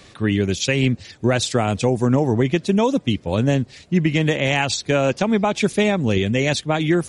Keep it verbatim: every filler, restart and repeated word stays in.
or the same restaurants over and over. We get to know the people. And then you begin to ask, uh, tell me about your family. And they ask about your